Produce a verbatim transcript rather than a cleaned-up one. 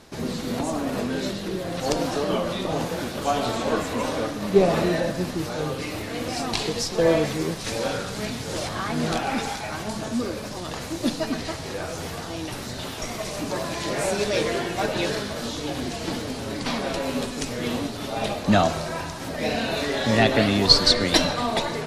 Yeah, yeah, I think he's going to get started here. I know. See you later. Love you. No. You're not going to use the screen.